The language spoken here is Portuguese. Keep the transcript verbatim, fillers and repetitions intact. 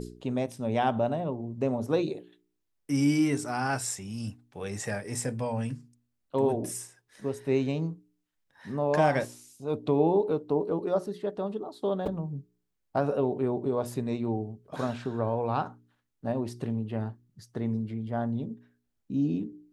Kimetsu no Yaiba, né? O Demon Slayer. Isso, ah, sim. Pô, esse é, esse é bom, hein? Ou, Putz. gostei, hein? Cara, Nossa, eu tô, eu tô, eu, eu assisti até onde lançou, né? No, a- eu, eu, eu assinei o Crunchyroll lá, né? O streaming de, a- streaming de, de anime. E